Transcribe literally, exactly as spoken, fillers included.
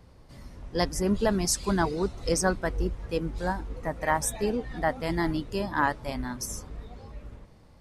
L'exemple més conegut és el petit temple tetràstil d'Atena Nike a Atenes.